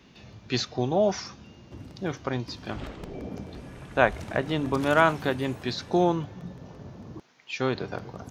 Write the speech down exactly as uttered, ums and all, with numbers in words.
пескунов. Ну, в принципе. Так, один бумеранг, один пескун. Что это такое?